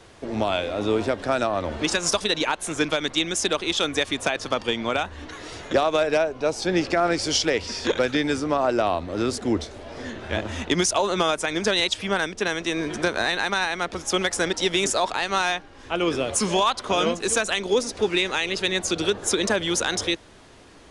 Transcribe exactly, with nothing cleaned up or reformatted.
Mal, also ich habe keine Ahnung. Nicht, dass es doch wieder die Atzen sind, weil mit denen müsst ihr doch eh schon sehr viel Zeit zu verbringen, oder? Ja, aber da, das finde ich gar nicht so schlecht. Bei denen ist immer Alarm, also das ist gut. Ja. Ihr müsst auch immer was sagen. Nimmt ja den H P mal in der Mitte, damit ihr einmal, einmal Position wechseln, damit ihr wenigstens auch einmal Hallo sagt. zu Wort kommt. Hallo. Ist das ein großes Problem eigentlich, wenn ihr zu dritt zu Interviews antretet?